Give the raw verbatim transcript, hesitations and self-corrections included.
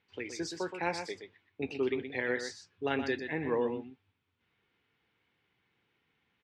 places for casting, including Paris, London, and Rome.